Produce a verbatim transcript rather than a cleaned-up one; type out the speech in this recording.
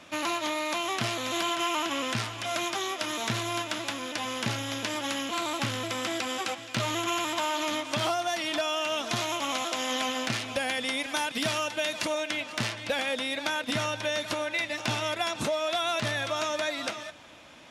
دلیر مرد یاد بکنین آرام خورانه با ویلا